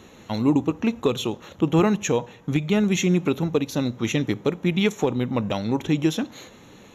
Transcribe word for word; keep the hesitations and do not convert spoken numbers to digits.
Download ઉપર click કરશો તો ધોરણ છ વિજ્ઞાન વિષયની પ્રથમ પરીક્ષાનું ક્વેશ્ચન પેપર પીડીએફ ફોર્મેટમાં ડાઉનલોડ થઈ જશે।